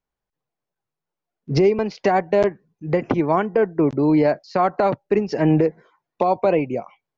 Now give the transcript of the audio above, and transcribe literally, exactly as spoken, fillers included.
Gaiman stated that he wanted to do a sort of Prince and Pauper idea.